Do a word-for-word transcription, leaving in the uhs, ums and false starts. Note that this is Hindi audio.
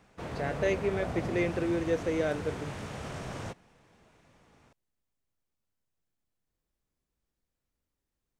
चाहता है कि मैं पिछले इंटरव्यू जैसा ही हाल कर दूँ।